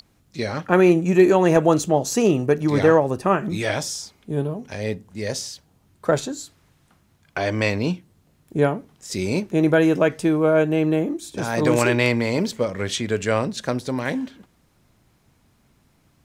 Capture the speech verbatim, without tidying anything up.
Yeah. I mean, you only had one small scene, but you were yeah. there all the time. Yes. You know? I Yes. Crushes? I have many. Yeah. See? Anybody you'd like to uh, name names? Just I don't want to name names, but Rashida Jones comes to mind.